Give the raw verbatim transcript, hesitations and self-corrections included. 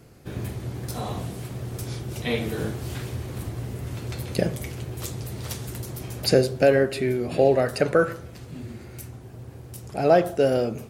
Um, anger. Yeah. It says better to hold our temper. Mm-hmm. I like the